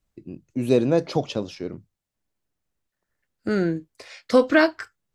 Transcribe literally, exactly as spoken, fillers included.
üzerine çok çalışıyorum. Hmm. Toprak